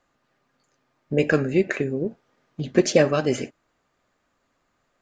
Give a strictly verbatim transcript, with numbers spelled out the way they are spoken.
Mais comme vu plus haut, il peut y avoir des écarts.